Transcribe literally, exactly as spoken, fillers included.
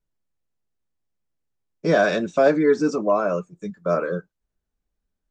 Yeah, and five years is a while if you think about it.